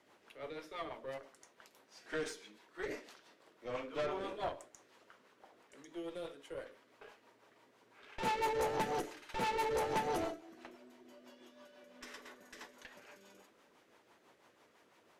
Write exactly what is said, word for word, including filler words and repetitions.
Try that sound, bro. It's crispy. Crispy. You want to do one more? Let me do another track.